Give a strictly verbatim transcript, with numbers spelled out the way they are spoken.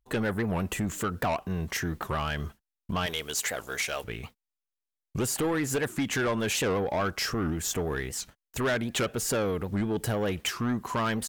Welcome everyone to Forgotten True Crime. My name is Trevor Shelby. The stories that are featured on the show are true stories. Throughout each episode, we will tell a true crime